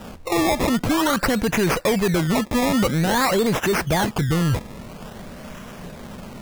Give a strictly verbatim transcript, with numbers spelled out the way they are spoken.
We had some cooler temperatures over the weekend, but now it is just back to being